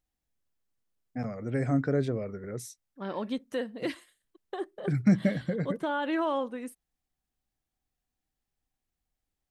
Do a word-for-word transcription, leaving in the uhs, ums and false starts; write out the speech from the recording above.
Ne vardı? Reyhan Karaca vardı biraz. Ay, o gitti. O tarih oldu.